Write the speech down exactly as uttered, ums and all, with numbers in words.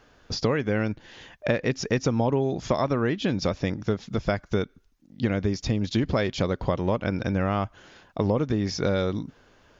story there, and it's it's a model for other regions. I think the the fact that, you know, these teams do play each other quite a lot, and, and there are a lot of these uh,